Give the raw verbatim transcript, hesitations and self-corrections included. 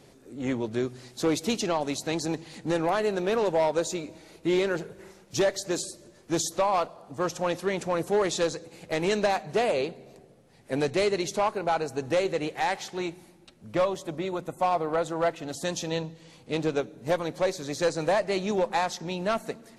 you will do. So he's teaching all these things, and, and then right in the middle of all this, he, he interjects this, this thought, verse twenty-three and twenty-four, he says, and in that day, and the day that he's talking about is the day that he actually goes to be with the Father, resurrection, ascension in, into the heavenly places. He says, in that day you will ask me nothing.